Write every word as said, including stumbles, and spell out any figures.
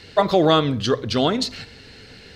Uncle Rum joins.